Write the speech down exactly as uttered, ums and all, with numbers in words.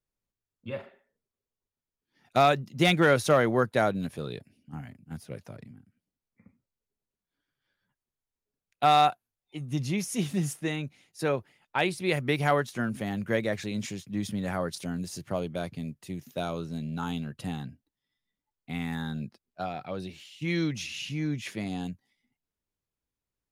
Yeah. Uh, Dan Guerrero, sorry, worked out an affiliate. All right, that's what I thought you meant. Uh, did you see this thing? So I used to be a big Howard Stern fan. Greg actually introduced me to Howard Stern. This is probably back in two thousand nine or ten. And uh, I was a huge, huge fan.